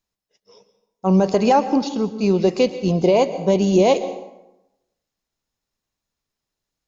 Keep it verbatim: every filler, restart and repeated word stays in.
El material constructiu d'aquest indret varia i